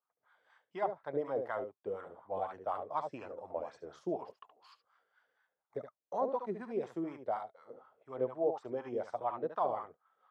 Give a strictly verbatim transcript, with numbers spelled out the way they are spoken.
Ja nimen käyttöön vaaditaan asianomaisen suostumus. Ja on toki hyviä syitä, joiden vuoksi mediassa annetaan